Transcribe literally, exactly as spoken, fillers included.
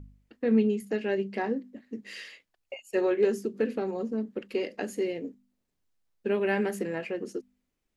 feminista radical. Se volvió súper famosa porque hace programas en las redes sociales